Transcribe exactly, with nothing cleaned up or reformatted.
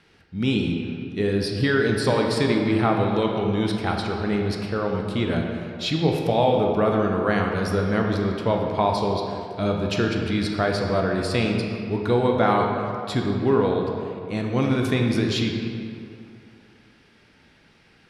Me is here in Salt Lake City, we have a local newscaster. Her name is Carol Makita. She will follow the brethren around as the members of the twelve apostles of the Church of Jesus Christ of Latter-day Saints will go about to the world. And one of the things that she